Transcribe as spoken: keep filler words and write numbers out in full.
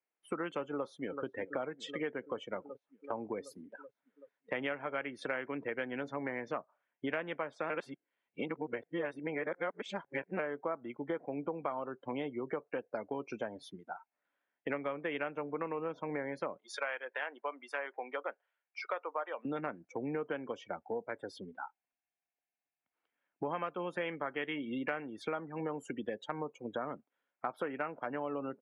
술을 저질렀으며 그 대가를 치르게 될 것이라고 경고했습니다. 데니얼 하갈이 이스라엘군 대변인은 성명에서 이란이 발사한 이스라엘과 미국의 공동 방어를 통해 요격됐다고 주장했습니다. 이런 가운데 이란 정부는 오늘 성명에서 이스라엘에 대한 이번 미사일 공격은 추가 도발이 없는 한 종료된 것이라고 밝혔습니다. 모하마드 호세인 바게리 이란 이슬람 혁명 수비대 참모총장은 앞서 이란 관영 언론을